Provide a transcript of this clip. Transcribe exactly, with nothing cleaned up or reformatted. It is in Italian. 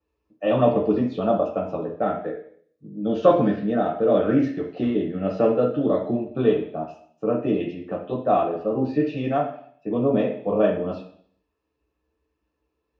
È una proposizione abbastanza allettante. Non so come finirà, però il rischio che di una saldatura completa, strategica, totale fra Russia e Cina, secondo me porrebbe una